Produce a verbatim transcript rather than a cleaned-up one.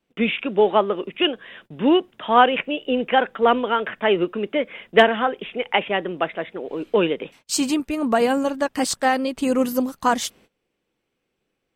güçlü boğallığı üçün bu tarixni inkar kılanmagan Xitay hükümeti derhal işini aşağıdan başlaşını oyladı. Xi Jinping bayanlarda Qashqarni terrorizmga qarşı